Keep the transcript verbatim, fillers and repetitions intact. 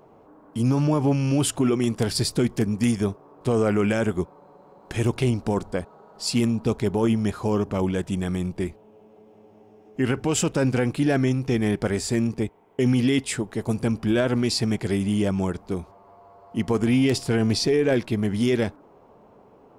y no muevo un músculo mientras estoy tendido todo a lo largo. Pero ¿qué importa? Siento que voy mejor paulatinamente. Y reposo tan tranquilamente en el presente, en mi lecho, que a contemplarme se me creería muerto. Y podría estremecer al que me viera.